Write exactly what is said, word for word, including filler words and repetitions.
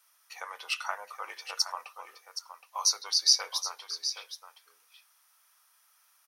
Kermit ist keine Qualitätskontrolle, außer durch sich selbst natürlich.